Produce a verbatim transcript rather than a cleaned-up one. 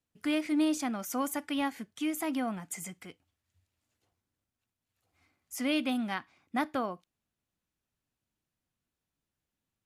行方不明者の捜索や復旧作業が続く。スウェーデンが ナトー